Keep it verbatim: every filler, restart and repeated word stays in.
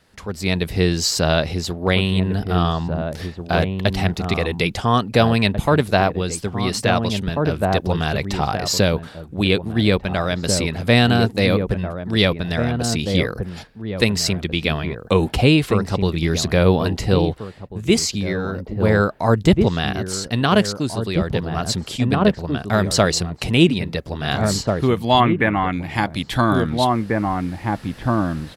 towards the end of his uh, his reign, his, um, uh, his reign uh, attempted um, to get a détente going, and part of that was the reestablishment of, of diplomatic ties. So we reopened our embassy so in Havana. They opened reopened their embassy here. Things seemed to be going okay for a couple of years ago until this year, where our diplomats, and not exclusively our diplomats, some Cuban diplomats, or I'm sorry, some Canadian diplomats, who have long been on happy terms, who have long been on happy terms